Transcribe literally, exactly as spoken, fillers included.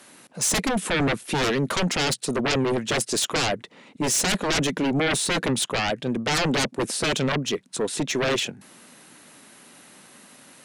A second form of fear, in contrast to the one we have just described, is psychologically more circumscribed and bound up with certain objects or situation.